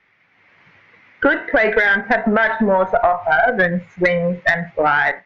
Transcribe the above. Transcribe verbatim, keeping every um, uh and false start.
Good playgrounds have much more to offer than swings and slides.